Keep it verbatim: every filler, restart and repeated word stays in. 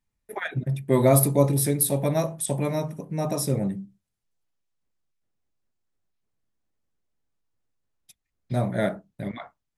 né? Tipo, eu gasto quatrocentos só para só para natação ali. Não, é, é uma.